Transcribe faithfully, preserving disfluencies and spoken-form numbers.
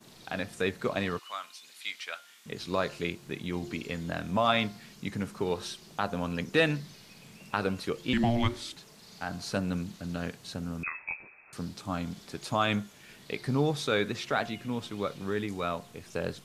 And if they've got any requirements in the future, it's likely that you'll be in their mind. You can, of course, add them on LinkedIn, add them to your email list, and send them a note, send them a note from time to time. It can also, this strategy can also work really well if there's